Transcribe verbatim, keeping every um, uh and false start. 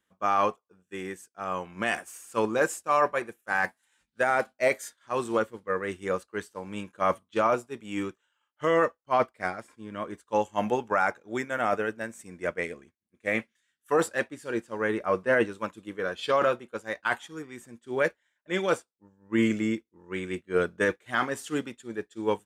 about this uh, mess. So let's start by the fact that ex-housewife of Beverly Hills, Crystal Minkoff, just debuted her podcast. You know, it's called Humble Brag with none other than Cynthia Bailey. Okay, first episode, it's already out there. I just want to give it a shout out because I actually listened to it and it was really, really good. The chemistry between the two of